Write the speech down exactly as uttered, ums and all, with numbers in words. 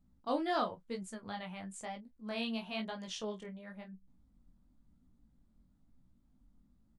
"Oh no," Vincent Lenehan said, laying a hand on the shoulder near him.